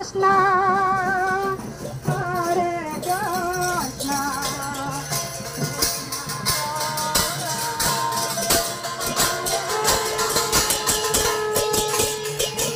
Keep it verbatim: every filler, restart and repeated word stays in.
Krishna, Hare Krishna,